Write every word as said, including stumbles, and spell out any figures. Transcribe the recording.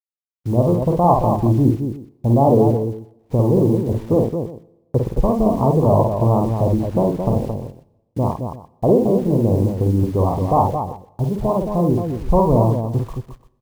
never took off on T V, and that is The Lily is Good. It's a program I developed around heavy strength training. Now, I didn't mention the name so you go out and buy it. I just want to tell you this program is